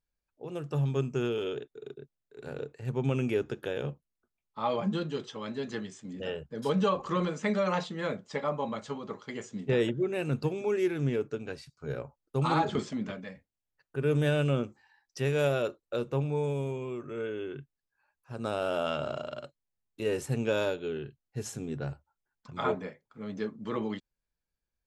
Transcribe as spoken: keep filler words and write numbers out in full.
오늘 또 한 번 더 어, 해보는 게 어떨까요? 아, 완전 좋죠. 완전 재밌습니다. 네. 네, 먼저 그러면 생각을 하시면 제가 한번 맞춰보도록 네, 하겠습니다. 이번에는 동물 이름이 어떤가 싶어요. 동물 아, 이름. 좋습니다. 네. 그러면은 제가 어, 동물을 하나 예 생각을 했습니다. 한번 아, 네. 그럼 이제 물어보기